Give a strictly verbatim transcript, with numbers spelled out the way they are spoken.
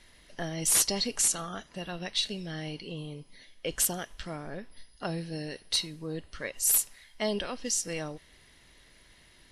a static site that I've actually made in Excite Pro over to WordPress. And obviously I'll